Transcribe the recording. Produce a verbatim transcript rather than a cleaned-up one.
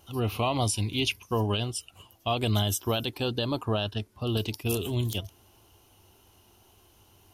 Reformers in each province organized radical democratic political unions.